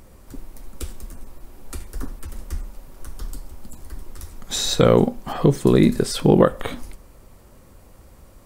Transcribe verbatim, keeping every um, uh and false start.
So hopefully this will work.